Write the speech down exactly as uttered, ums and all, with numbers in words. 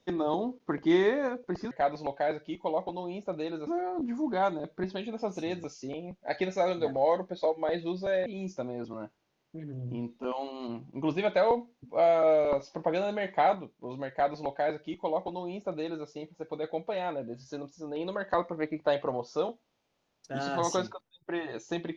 não, porque precisa mercados locais aqui, colocam no Insta deles pra divulgar, né? Principalmente nessas redes, assim. Aqui na cidade onde eu moro, o pessoal mais usa é Insta mesmo, né? Uhum. Então, inclusive até o, as propagandas de mercado, os mercados locais aqui colocam no Insta deles, assim, pra você poder acompanhar, né? Você não precisa nem ir no mercado pra ver o que tá em promoção. Ah, isso foi uma sim. coisa que eu sempre, sempre